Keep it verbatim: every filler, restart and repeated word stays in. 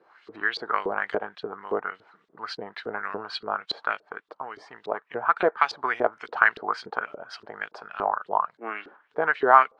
Years ago, when I got into the mode of listening to an enormous amount of stuff, it always seemed like, you know, how could I possibly have the time to listen to something that's an hour long? Mm. Then if you're out